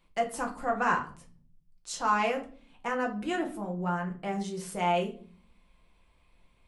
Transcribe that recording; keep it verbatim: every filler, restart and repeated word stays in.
a top cravat. Child, and a beautiful one, as you say.